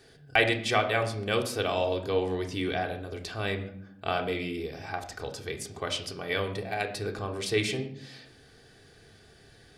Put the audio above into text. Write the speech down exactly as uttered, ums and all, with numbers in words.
I did jot down some notes that I'll go over with you at another time. Uh, maybe have to cultivate some questions of my own to add to the conversation.